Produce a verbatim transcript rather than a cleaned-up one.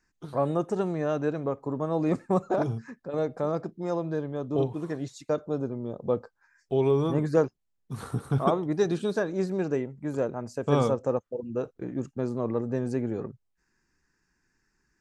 Anlatırım ya, derim bak kurban olayım. Kan, kan akıtmayalım derim ya. Durup O dururken iş çıkartma derim ya. Bak ne oranın güzel. Abi bir de düşünsen, İzmir'deyim. Güzel. Hani ha, Seferihisar taraflarında e, Ürkmez'in oraları, denize giriyorum.